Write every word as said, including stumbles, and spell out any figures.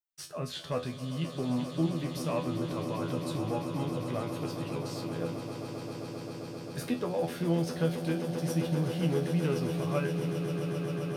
als Strategie, um unliebsame Mitarbeiter zu mobben und langfristig loszuwerden. Es gibt aber auch Führungskräfte, die sich nur hin und wieder so verhalten.